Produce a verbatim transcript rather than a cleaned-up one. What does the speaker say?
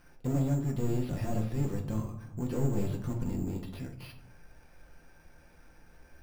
In my younger days, I had a favorite dog, which always accompanied me to church.